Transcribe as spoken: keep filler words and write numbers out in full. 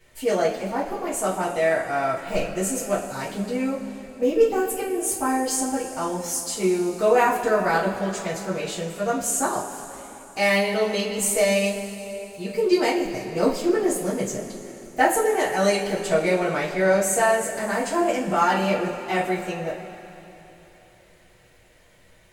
feel like if I put myself out there of, hey, this is what I can do, maybe that's going to inspire somebody else to go after a radical transformation for themselves. And it'll maybe say, you can do anything. No human is limited. That's something that Eliud Kipchoge, one of my heroes, says, and I try to embody it with everything that